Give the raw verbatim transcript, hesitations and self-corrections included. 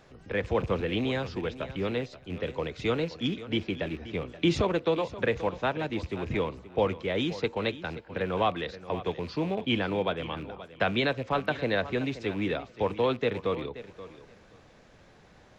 Refuerzos de línea, subestaciones, interconexiones y digitalización. Y sobre todo, reforzar la distribución, porque ahí se conectan renovables, autoconsumo y la nueva demanda. También hace falta generación distribuida por todo el territorio.